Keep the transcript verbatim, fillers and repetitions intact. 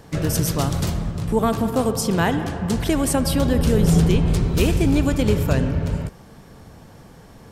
de ce soir. Pour un confort optimal, bouclez vos ceintures de curiosité et éteignez vos téléphones.